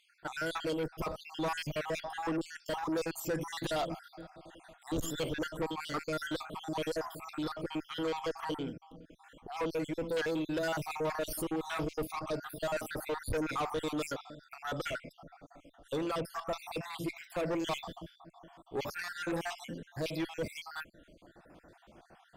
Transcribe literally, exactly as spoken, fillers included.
آمنوا اتقوا الله وقولوا قولا سديدا يصلح لكم أعمالكم ويغفر لكم ذنوبكم ومن يطع الله ورسوله فقد فاز فوزا عظيما. أما إن أصدق الحديث كتاب الله وخير الهدي هدي محمد